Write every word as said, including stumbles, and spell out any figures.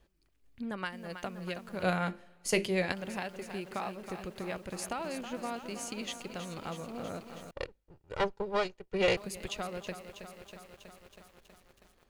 на мене, там, як е, всякі енергетики і кава, типу, то я перестала їх вживати, і сішки, там, або е, алкоголь, типу, я якось почала так